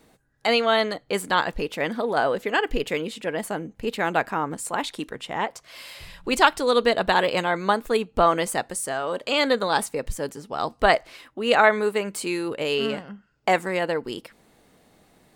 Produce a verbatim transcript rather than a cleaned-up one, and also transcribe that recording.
anyone is not a patron, hello. If you're not a patron, you should join us on patreon.com slash keeperchat. We talked a little bit about it in our monthly bonus episode and in the last few episodes as well. But we are moving to a mm. every other week.